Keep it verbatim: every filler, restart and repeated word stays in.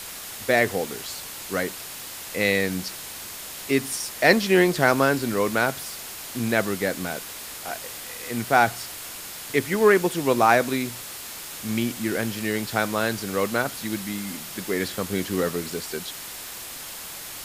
bag holders, right? And its engineering timelines and roadmaps never get met. Uh, in fact, if you were able to reliably meet your engineering timelines and roadmaps, you would be the greatest company to have ever existed.